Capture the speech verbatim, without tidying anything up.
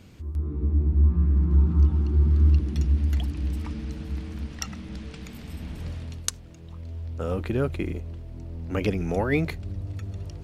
Okie dokie. Am I getting more ink?